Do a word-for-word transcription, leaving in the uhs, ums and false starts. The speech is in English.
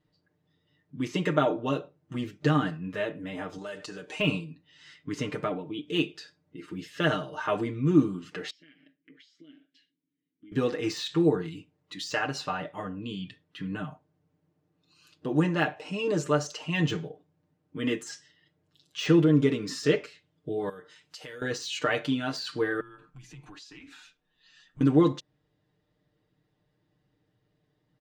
We think about what we've done that may have led to the pain. We think about what we ate, if we fell, how we moved or sat or slept. We build a story to satisfy our need to know. But when that pain is less tangible, when it's children getting sick or terrorists striking us where we think we're safe, when the world